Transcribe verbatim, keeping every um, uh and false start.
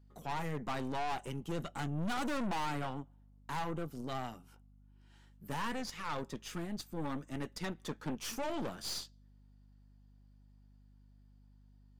required by law and give another mile out of love. That is how to transform and attempt to control us